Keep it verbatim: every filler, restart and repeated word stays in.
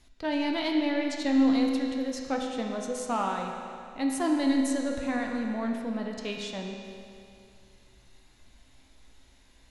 Diana and Mary's general answer to this question was a sigh, and some minutes of apparently mournful meditation.